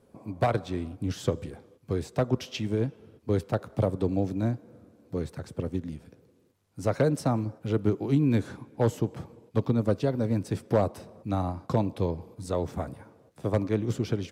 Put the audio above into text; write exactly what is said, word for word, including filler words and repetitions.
bardziej niż sobie, bo jest tak uczciwy, bo jest tak prawdomówny, bo jest tak sprawiedliwy. Zachęcam, żeby u innych osób dokonywać jak najwięcej wpłat na konto zaufania. W Ewangelii usłyszeliśmy